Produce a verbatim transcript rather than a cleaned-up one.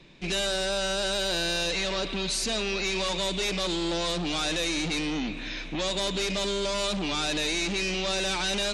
دائرة السوء وغضب الله عليهم وغضب الله عليهم ولعنهم